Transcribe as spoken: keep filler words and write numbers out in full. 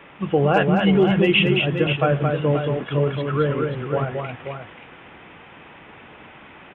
The Latin Eagles Nation identifies themselves with the colors gray and black.